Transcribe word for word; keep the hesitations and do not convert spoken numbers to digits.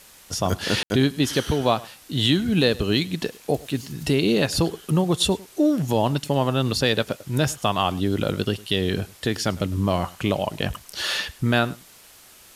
Du, vi ska prova julebrygd, och det är så, något så ovanligt får man väl ändå säga det, för nästan all julöl vi dricker är ju till exempel mörk lager. Men